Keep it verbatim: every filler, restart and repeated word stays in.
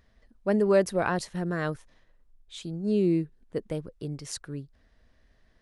When the words were out of her mouth, she knew that they were indiscreet.